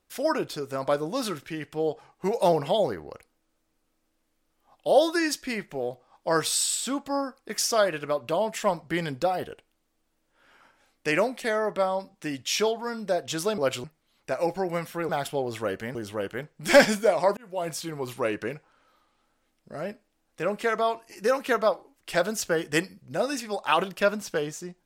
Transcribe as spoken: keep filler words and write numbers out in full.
afforded to them by the lizard people who own Hollywood. All these people are super excited about Donald Trump being indicted. They don't care about the children that Ghislaine allegedly, that Oprah Winfrey Maxwell was raping, was raping, that Harvey Weinstein was raping, right? They don't care about, they don't care about Kevin Spacey. They, none of these people outed Kevin Spacey.